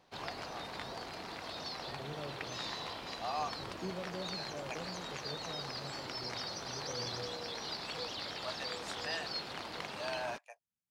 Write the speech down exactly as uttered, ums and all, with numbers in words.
اه في برضه واحد جنبي كنت بسمع معاه في البيت. واحد اسنان. يا كان